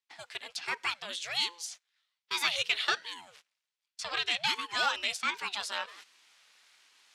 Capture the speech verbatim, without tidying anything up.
who could interpret those dreams. He said he can help you. So what did they do? They go and they said for Joseph.